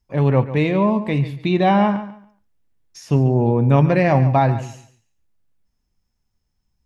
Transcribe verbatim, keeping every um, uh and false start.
europeo que inspira su nombre a un vals.